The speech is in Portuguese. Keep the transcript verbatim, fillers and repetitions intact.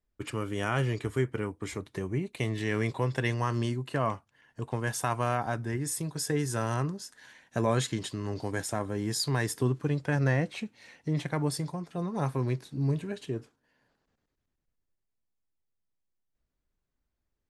última viagem que eu fui para pro show do The Weeknd, eu encontrei um amigo que, ó, eu conversava há desde cinco, seis anos. É lógico que a gente não conversava isso, mas tudo por internet. E a gente acabou se encontrando lá. Foi muito, muito divertido.